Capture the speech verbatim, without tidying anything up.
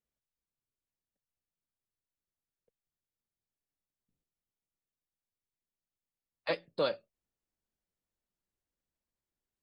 哎，对，